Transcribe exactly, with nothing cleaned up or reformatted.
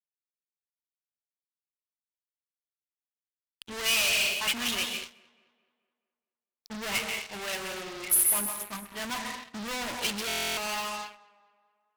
Ouais, franchement, j'ai ouais, ouais, ouais, ouais, ouais, cent pour cent. Vraiment. Bon, eh bien,